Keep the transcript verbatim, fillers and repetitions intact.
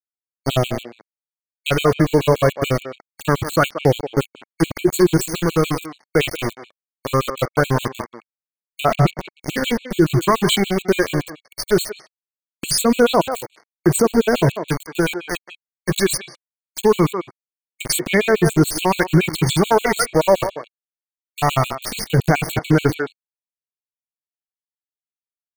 Uh, I know people don't like the term cycle, but it's in the same of those things. Uh, uh, there's a drum machine with it, and it's just it's something else. It's something else. It's, it's just sort of expands the sonic mix. It's already sprawling. Uh, it's fantastic.